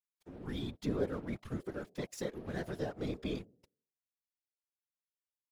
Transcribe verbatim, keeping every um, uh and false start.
redo it or reproof it or fix it, whatever that may be.